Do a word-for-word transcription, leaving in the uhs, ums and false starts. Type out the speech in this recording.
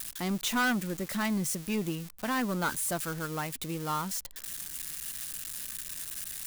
I am charmed with the kindness of Beauty, but I will not suffer her life to be lost.